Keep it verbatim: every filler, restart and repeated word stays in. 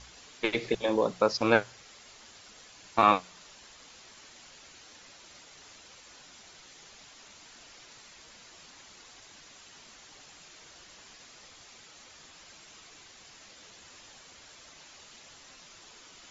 फिल्में बहुत पसंद है। हाँ।